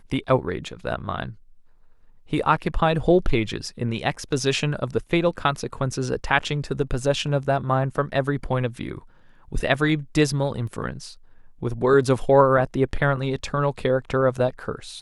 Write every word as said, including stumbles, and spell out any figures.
the outrage of that mine. He occupied whole pages in the exposition of the fatal consequences attaching to the possession of that mine from every point of view, with every dismal inference, with words of horror at the apparently eternal character of that curse.